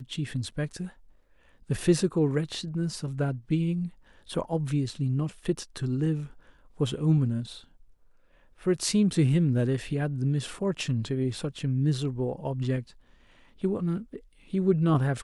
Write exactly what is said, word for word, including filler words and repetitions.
the chief inspector. The physical wretchedness of that being, so obviously not fit to live, was ominous, for it seemed to him that if he had the misfortune to be such a miserable object, he would not, he would not have